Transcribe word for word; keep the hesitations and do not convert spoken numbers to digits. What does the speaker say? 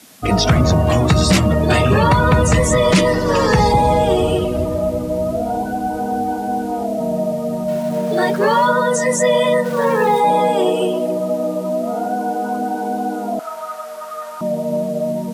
Constraints imposes on the pain. Like roses in the rain.